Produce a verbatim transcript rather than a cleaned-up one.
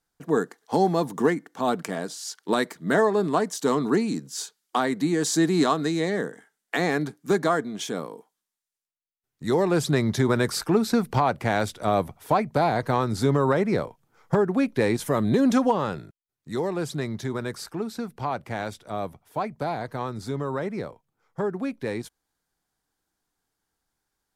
Network, home of great podcasts like Marilyn Lightstone Reads, Idea City on the Air, and The Garden Show. You're listening to an exclusive podcast of Fight Back on Zoomer Radio, heard weekdays from noon to one. You're listening to an exclusive podcast of Fight Back on Zoomer Radio, heard weekdays